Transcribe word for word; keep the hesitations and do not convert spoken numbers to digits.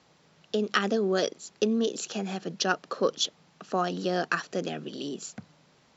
In other words inmates can have A job coach for A year after their release